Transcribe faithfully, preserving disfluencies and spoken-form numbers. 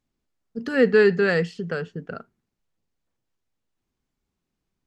对对对，是的，是的。